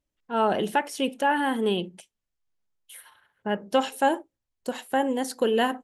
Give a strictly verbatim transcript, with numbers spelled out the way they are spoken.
اه الفاكتوري بتاعها هناك. فتحفة تحفة، الناس كلها